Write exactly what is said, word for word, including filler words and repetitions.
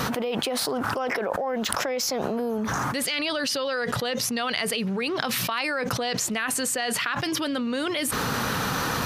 but it just looked like an orange crescent moon. This annular solar eclipse, known as a ring of fire eclipse, NASA says happens when the moon is